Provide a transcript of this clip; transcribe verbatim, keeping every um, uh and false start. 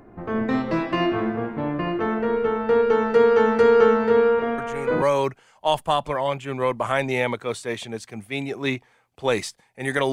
June Road, off Poplar on June Road, behind the Amoco station. It's conveniently placed, and you're going to